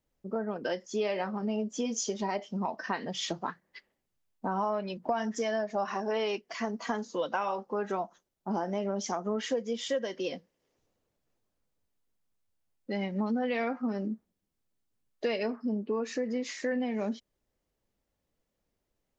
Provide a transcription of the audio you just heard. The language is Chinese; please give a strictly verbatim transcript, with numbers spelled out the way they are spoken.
各种的街，然后那个街其实还挺好看的，实话。然后你逛街的时候还会看探索到各种呃那种小众设计师的店。对，蒙特利尔很，对，有很多设计师那种